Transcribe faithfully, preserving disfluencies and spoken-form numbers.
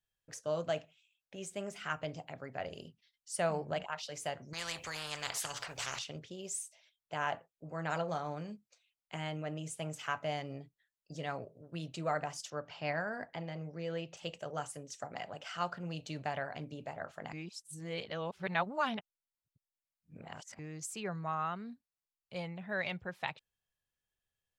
explode. Like these things happen to everybody. So like Ashley said, really bringing in that self-compassion piece that we're not alone. And when these things happen, you know, we do our best to repair and then really take the lessons from it. Like, how can we do better and be better for next? For no one to see your mom in her imperfection.